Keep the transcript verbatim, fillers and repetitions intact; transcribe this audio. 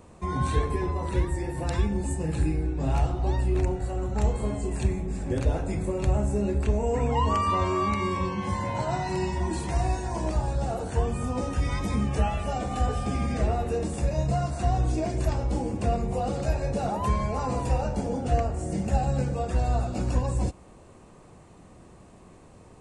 שקל וחצי חיים ושמחים, ארבע קירות חלומות חצופים, ידעתי כבר אז זה לכל החיים. היינו שנינו על החוזוקים, תחת השקיעה בסדר חם שקצת אותם כבר לדבר על חתונה, שמלה לבנה לכוס